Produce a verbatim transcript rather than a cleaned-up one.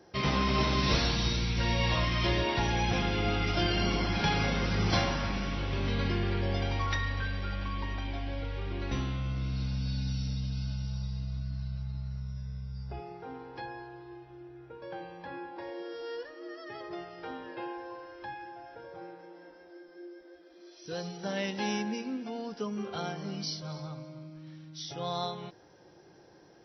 怎奈黎明不懂哀伤，双